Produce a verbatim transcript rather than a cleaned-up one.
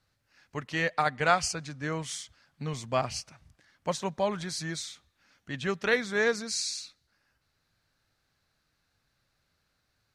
porque a graça de Deus nos basta. O apóstolo Paulo disse isso. Pediu três vezes